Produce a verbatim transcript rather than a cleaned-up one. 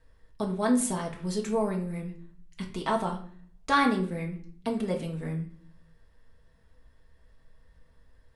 On one side was a drawing room, at the other, dining room and living room.